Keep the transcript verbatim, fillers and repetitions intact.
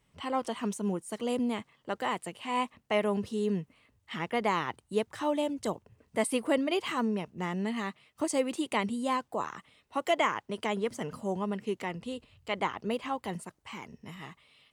ถ้าเราจะทำสมุดสักเล่มเนี่ยเราก็อาจจะแค่ไปโรงพิมพ์หากระดาษเย็บเข้าเล่มจบแต่ซีเควนต์ไม่ได้ทำแบบนั้นนะคะเขาใช้วิธีการที่ยากกว่าเพราะกระดาษในการเย็บสันโค้งมันคือการที่กระดาษไม่เท่ากันสักแผ่นนะคะ